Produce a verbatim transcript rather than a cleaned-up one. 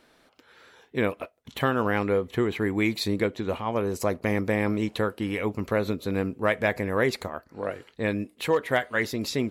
you know, a turnaround of two or three weeks, and you go through the holidays, it's like bam, bam, eat turkey, open presents, and then right back in a race car. Right. And short track racing seems